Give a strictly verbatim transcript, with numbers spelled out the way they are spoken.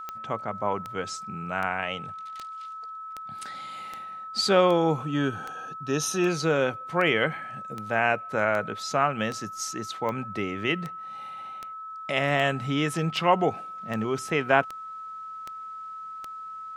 talk about verse nine. So you, this is a prayer that uh, the psalmist, it's it's from David, and he is in trouble, and he will say that